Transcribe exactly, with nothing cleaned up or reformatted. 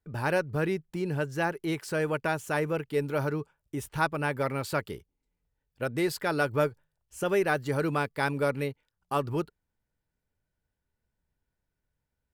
भारतभरि तिन हजार एक सयवटा साइबर केन्द्रहरू स्थापना गर्न सके र देशका लगभग सबै राज्यहरूमा काम गर्ने अद्भुत